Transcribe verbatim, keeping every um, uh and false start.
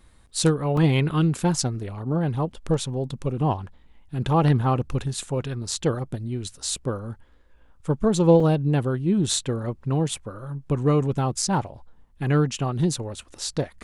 Sir Owain unfastened the armor and helped Percival to put it on, and taught him how to put his foot in the stirrup and use the spur. For Percival had never used stirrup nor spur, but rode without saddle, and urged on his horse with a stick.